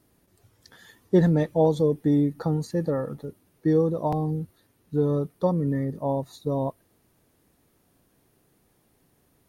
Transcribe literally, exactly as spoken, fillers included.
It may also be considered built on the domain of the